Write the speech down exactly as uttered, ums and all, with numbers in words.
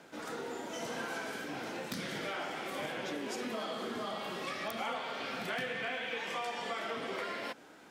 David, David, get the ball back real quick.